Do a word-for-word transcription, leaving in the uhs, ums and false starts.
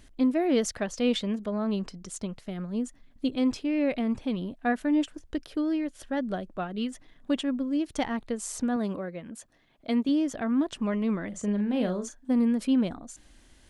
In various crustaceans belonging to distinct families, the anterior antennae are furnished with peculiar thread-like bodies which are believed to act as smelling organs, and these are much more numerous in the males than in the females.